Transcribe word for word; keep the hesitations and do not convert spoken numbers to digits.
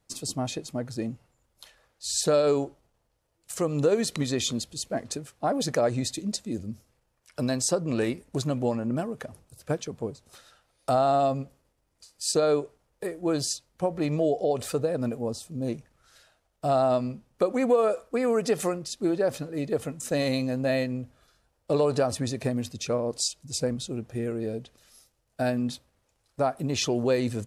for Smash Hits magazine. So, from those musicians' perspective, I was a guy who used to interview them, and then suddenly was number one in America with the Pet Shop Boys. Um, so it was probably more odd for them than it was for me. Um, but we were we were a different, we were definitely a different thing, and then a lot of dance music came into the charts at the same sort of period, and that initial wave of